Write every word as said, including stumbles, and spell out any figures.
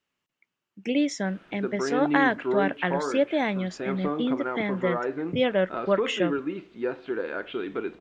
Gleason empezó a actuar a los siete años en el Independent Theatre Workshop.